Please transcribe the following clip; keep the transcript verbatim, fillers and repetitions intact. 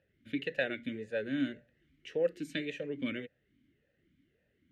فی که ترقی میزدن چهار تا سگشون رو پاره